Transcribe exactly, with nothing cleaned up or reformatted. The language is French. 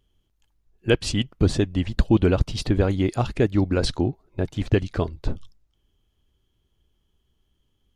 L'abside possède des vitraux de l'artiste verrier Arcadio Blasco, natif d'Alicante.